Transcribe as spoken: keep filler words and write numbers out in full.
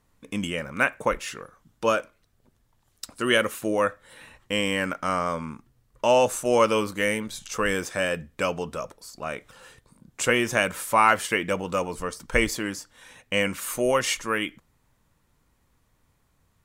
Indiana. I'm not quite sure, but three out of four. And um, all four of those games, Trae has had double-doubles. Like, Trae has had five straight double-doubles versus the Pacers and four straight